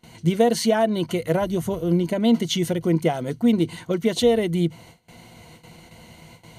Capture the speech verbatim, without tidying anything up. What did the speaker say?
diversi anni che radiofonicamente ci frequentiamo e quindi ho il piacere di